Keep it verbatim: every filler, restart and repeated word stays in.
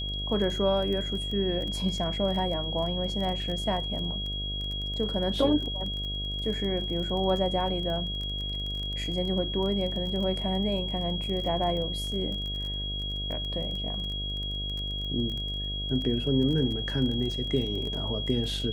或者说约出去去享受一下阳光，因为现在是夏天嘛，就可能冬天就是比如说窝在家里的时间就会多一点，可能就会看看电影、看看剧、打打游戏，对，这样。嗯，那比如说你们那你们看的那些电影啊或电视，